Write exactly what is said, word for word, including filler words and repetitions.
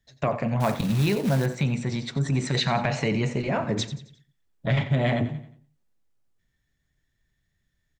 Toca no Rock in Rio, mas assim, se a gente conseguisse fechar uma parceria, seria ótimo.